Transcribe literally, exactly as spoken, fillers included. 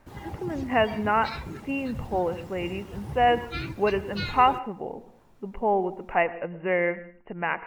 This woman has not seen Polish ladies and says what is impossible, the Pole with the pipe observed to Max